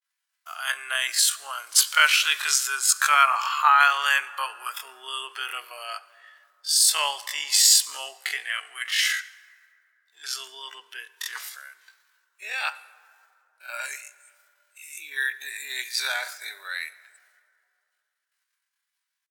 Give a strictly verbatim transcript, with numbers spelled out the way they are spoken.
a nice one, especially because it's got a Highland but with a little bit of a salty smoke in it, which is a little bit different. Yeah, uh, you're exactly right.